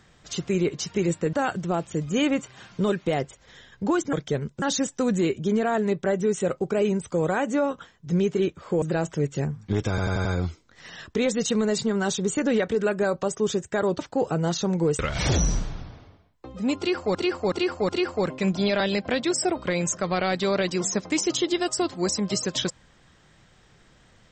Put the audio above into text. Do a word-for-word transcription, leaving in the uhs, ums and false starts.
четыре четыреста двадцать девять ноль пять. Гость в нашей студии генеральный продюсер Украинского радио Дмитрий Хо. Здравствуйте. Витаю. Прежде чем мы начнем нашу беседу, я предлагаю послушать коротковку о нашем госте. Дмитрий Хо, Трихо, Трихо, Трихоркин, генеральный продюсер Украинского радио, родился в тысяча девятьсот восемьдесят шестом.